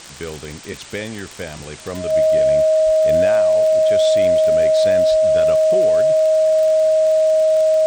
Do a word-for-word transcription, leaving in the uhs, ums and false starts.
building. It's been your family from the beginning, and now it just seems to make sense that a Ford